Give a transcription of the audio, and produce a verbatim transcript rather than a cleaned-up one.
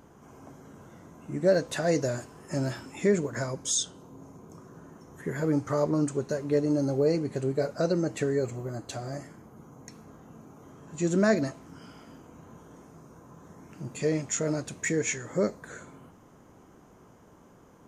You got to tie that, and here's what helps. If you're having problems with that getting in the way, because we got other materials we're going to tie, let's use a magnet. Okay, try not to pierce your hook.